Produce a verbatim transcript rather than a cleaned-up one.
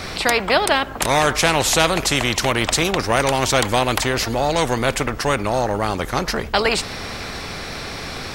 Trade buildup. Our Channel seven T V twenty team was right alongside volunteers from all over Metro Detroit and all around the country. Alicia.